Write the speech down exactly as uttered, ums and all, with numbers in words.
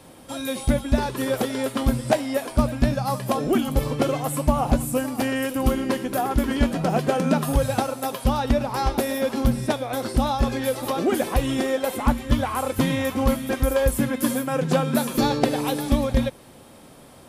بلش في بلادي عيد والسيء قبل الافضل، والمخبر اصبح الصنديد والمقدام بيتبهدل لك، والارنب صاير عميد والسبع خساره بيكبر، والحي لسعد العربيد وام بريس بتتمرجل لك.